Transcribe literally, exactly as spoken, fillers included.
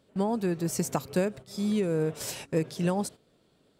de, de ces startups qui, euh, qui lancent